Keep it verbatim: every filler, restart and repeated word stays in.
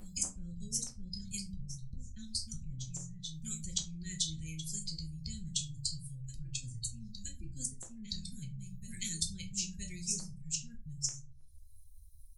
Not that you imagine they inflicted any damage on the Tuffle, but because it seemed but because it seemed at time her ant might make better use of her sharpness.